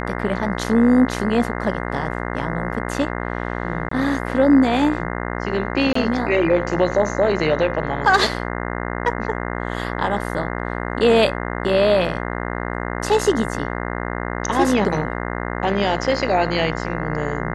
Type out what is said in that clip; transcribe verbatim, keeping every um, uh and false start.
그래 한 중 중에 속하겠다. 양은 그치? 음. 아 그렇네. 지금 B 그러면 기회 열두 번 썼어? 이제 여덟 번 남았어. 알았어. 얘, 얘 채식이지? 아니야. 채식동물. 아니야 채식 아니야 이 친구는.